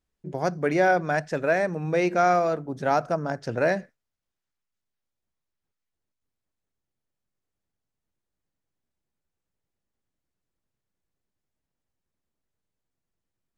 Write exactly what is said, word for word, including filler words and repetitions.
बहुत बढ़िया मैच चल रहा है, मुंबई का और गुजरात का मैच चल रहा है।